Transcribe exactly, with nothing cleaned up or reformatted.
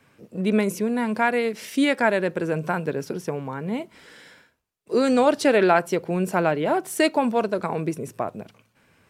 dimensiunea în care fiecare reprezentant de resurse umane, în orice relație cu un salariat, se comportă ca un business partner.